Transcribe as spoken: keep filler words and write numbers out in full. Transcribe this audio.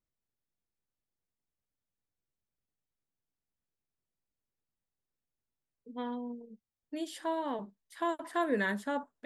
อ๋อนี่ชอบชอบชอบอยู่นะชอบ